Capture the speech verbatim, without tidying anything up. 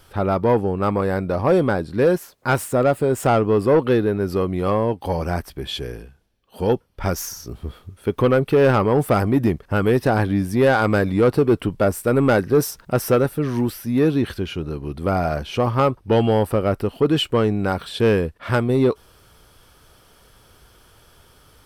طلبا و نماینده های مجلس از طرف سربازا و غیر نظامی ها غارت بشه. خب پس فکر کنم که هممون فهمیدیم همه تحریزی عملیات به توپ بستن مجلس از طرف روسیه ریخته شده بود و شاه هم با موافقت خودش با این نقشه همه